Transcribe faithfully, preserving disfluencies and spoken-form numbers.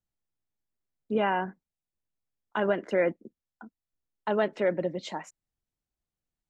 Yeah. I went through a I went through a bit of a chest